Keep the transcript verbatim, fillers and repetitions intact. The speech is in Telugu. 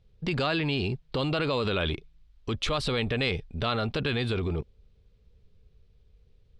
ది గాలిని తొందరగా వదలాలి. ఉచ్ఛ్వాస వెంటనే దానంతటనే జరుగును.